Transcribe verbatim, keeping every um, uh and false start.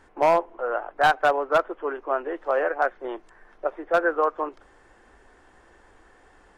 ما ده دوازده تا تولید کننده تایر هستیم و سیصد هزار تن